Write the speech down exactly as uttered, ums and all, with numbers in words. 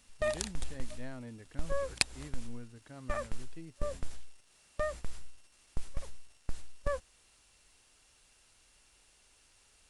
He didn't shake down into comfort, even with the coming of the teething.